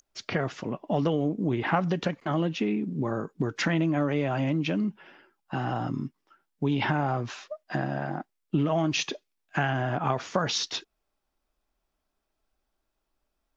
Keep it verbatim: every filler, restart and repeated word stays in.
careful. Although we have the technology, we're, we're training our A I engine. Um, we have uh, launched uh, our first